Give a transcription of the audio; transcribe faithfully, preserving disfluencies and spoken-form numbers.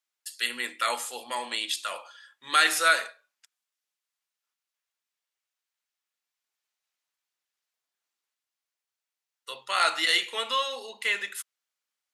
experimental formalmente e tal. Mas a... Topado. E aí quando o Kendrick